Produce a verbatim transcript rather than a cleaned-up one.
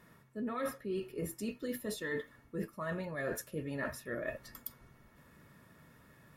The North Peak is deeply fissured with climbing routes caving up through it.